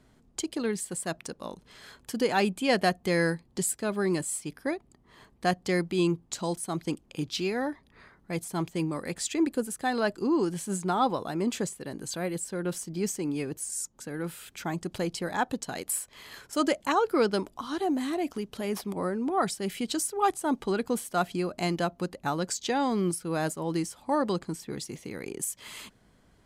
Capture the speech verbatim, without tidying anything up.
particularly susceptible to the idea that they're discovering a secret, that they're being told something edgier, right, something more extreme, because it's kind of like, ooh, this is novel. I'm interested in this, right? It's sort of seducing you. It's sort of trying to play to your appetites. So the algorithm automatically plays more and more. So if you just watch some political stuff, you end up with Alex Jones, who has all these horrible conspiracy theories.